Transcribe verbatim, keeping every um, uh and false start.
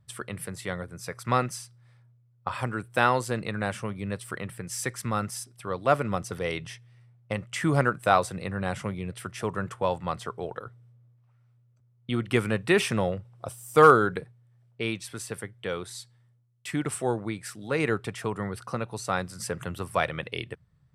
for infants younger than six months, one hundred thousand international units for infants six months through eleven months of age, and two hundred thousand international units for children twelve months or older. You would give an additional, a third age-specific dose two to four weeks later to children with clinical signs and symptoms of vitamin A deficiency.